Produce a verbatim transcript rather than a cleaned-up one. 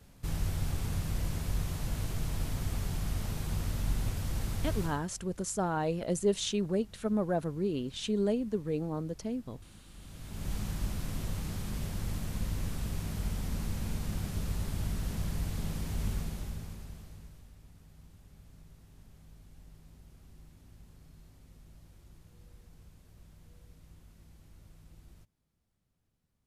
At last, with a sigh, as if she waked from a reverie, she laid the ring on the table.